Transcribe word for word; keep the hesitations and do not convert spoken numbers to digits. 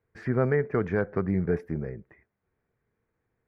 Successivamente oggetto di investimenti.